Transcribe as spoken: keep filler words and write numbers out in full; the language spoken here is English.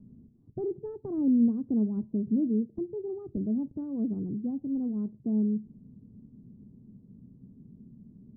But it's not that I'm not going to watch those movies. I'm still going to watch them. They have Star Wars on them. Yes, I'm going to watch them.